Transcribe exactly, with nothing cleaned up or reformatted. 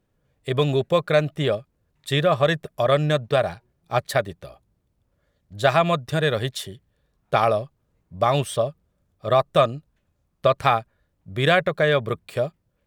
ଏବଂ ଉପକ୍ରାନ୍ତୀୟ ଚିରହରିତ୍ ଅରଣ୍ୟ ଦ୍ୱାରା ଆଚ୍ଛାଦିତ, ଯାହା ମଧ୍ୟରେ ରହିଛି ତାଳ, ବାଉଁଶ, ରତନ୍ ତଥା ବିରାଟକାୟ ବୃକ୍ଷ ।